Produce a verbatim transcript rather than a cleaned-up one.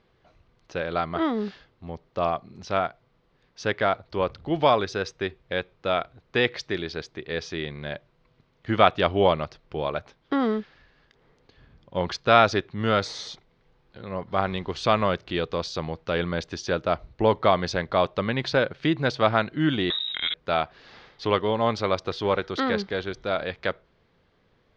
se elämä. Mm. Mutta sä sekä tuot kuvallisesti että tekstillisesti esiin ne hyvät ja huonot puolet. Mm. Onko tämä sitten myös, no vähän niin kuin sanoitkin jo tuossa, mutta ilmeisesti sieltä bloggaamisen kautta, menikö se fitness vähän yli, että sulla kun on sellaista suorituskeskeisyyttä, mm. ehkä